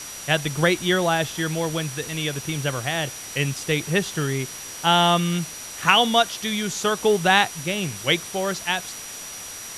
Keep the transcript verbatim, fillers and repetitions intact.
Had the great year last year, more wins than any other team's ever had in state history. Um, how much do you circle that game? Wake Forest, App State.